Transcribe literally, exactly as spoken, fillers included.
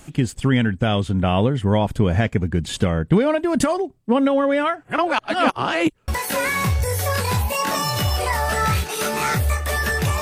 is three hundred thousand dollars. We're off to a heck of a good start. Do we want to do a total? You want to know where we are? Oh, I...